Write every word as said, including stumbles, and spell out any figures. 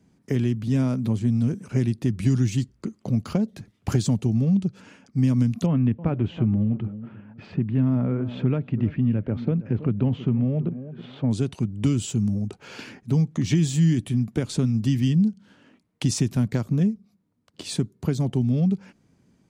elle est bien dans une réalité biologique concrète, présente au monde, mais en même temps, elle n'est pas de ce monde. C'est bien euh, cela qui définit la personne, être dans ce monde sans être de ce monde. Donc Jésus est une personne divine qui s'est incarnée, qui se présente au monde,